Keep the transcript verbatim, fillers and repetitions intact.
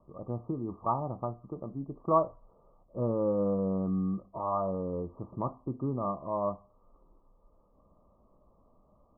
Og der ser vi jo Freja, der faktisk begynder at bygge et fløj, øhm, og øh, så småt begynder at